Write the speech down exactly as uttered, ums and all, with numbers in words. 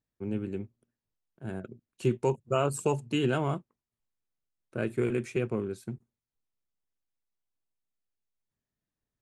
Ne bileyim. Ee, kickbox daha soft değil ama belki öyle bir şey yapabilirsin.